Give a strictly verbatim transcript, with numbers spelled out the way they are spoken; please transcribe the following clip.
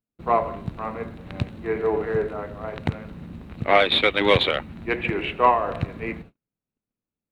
property from it and get it over here at Doc Wright. I certainly will, sir. Get you a star if you need